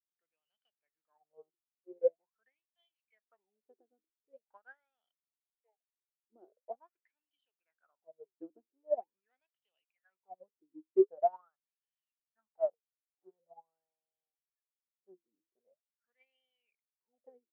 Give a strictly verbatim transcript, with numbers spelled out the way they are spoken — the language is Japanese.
トではなかった時代があるので、もうそれに対してやっぱり言い方がきついから、そう、まあ、同じ管理職だからと思って、私も言わなくてはいけないと思って言ってたら、なんか、あの、なんていうんですかね、それに対し